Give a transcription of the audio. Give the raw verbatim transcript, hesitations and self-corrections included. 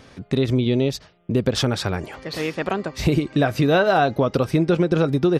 tres millones de personas al año. Que se dice pronto. Sí, la ciudad a cuatrocientos metros de altitud